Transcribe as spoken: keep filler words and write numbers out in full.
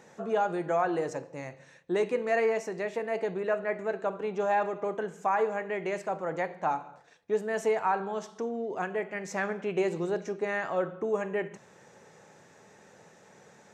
भी आप विड्रॉल ले सकते हैं। लेकिन मेरा ये सजेशन है कि बिलव नेटवर्क कंपनी जो है वो टोटल फाइव हंड्रेड डेज का प्रोजेक्ट था, जिसमें से almost two hundred seventy days गुजर चुके हैं और टू हंड्रेड